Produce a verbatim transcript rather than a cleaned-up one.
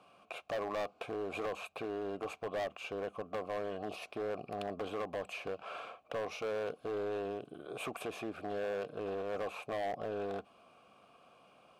z paru lat wzrost gospodarczy, rekordowo niskie bezrobocie, to, że sukcesywnie rosną